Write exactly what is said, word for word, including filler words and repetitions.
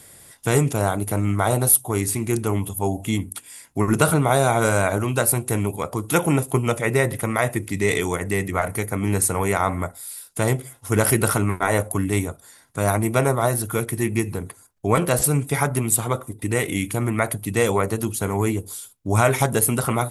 فاهم؟ فيعني كان معايا ناس كويسين جدا ومتفوقين. واللي دخل معايا ع- علوم ده عشان كان قلت لك كنا في كنا في اعدادي، كان معايا في ابتدائي واعدادي، بعد كده كملنا ثانويه عامه. فاهم؟ وفي الاخر دخل معايا الكليه. فيعني بنى معايا ذكريات كتير جدا. هو انت اساسا في حد من صحابك في ابتدائي يكمل معاك ابتدائي واعدادي وثانويه؟ وهل حد اساسا دخل معاك